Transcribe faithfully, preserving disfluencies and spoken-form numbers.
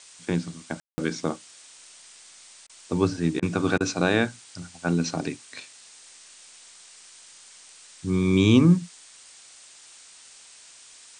فين كان الصراحة. طب بص يا سيدي، انت بتغلس عليا انا هغلس عليك. مين